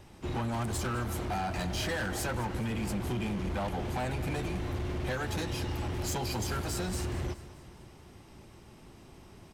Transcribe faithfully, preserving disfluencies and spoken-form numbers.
Going on to serve uh, and chair several committees, including the Belleville Planning Committee, Heritage, Social Services,